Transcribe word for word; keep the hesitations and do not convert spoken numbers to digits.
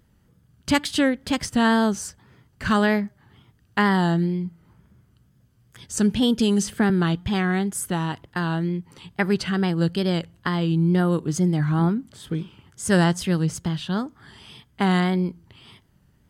texture, textiles, color, um, some paintings from my parents that um, every time I look at it, I know it was in their home. Sweet. So that's really special. And